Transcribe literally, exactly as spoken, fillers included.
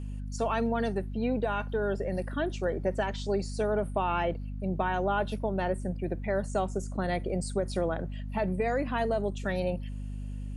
So I'm one of the few doctors in the country that's actually certified in biological medicine through the Paracelsus Clinic in Switzerland. I've had very high level training.